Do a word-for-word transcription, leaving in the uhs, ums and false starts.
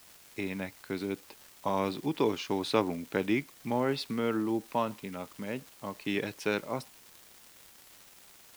ének között. Az utolsó szavunk pedig Maurice Merleau-Pontynak megy, aki egyszer azt